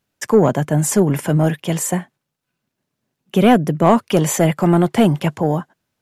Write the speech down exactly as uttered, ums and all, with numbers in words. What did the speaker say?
skådat en solförmörkelse. Gräddbakelser kom han att tänka på